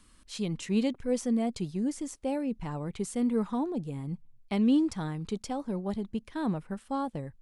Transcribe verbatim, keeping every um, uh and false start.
She entreated Percinet to use his fairy power to send her home again, and meantime to tell her what had become of her father.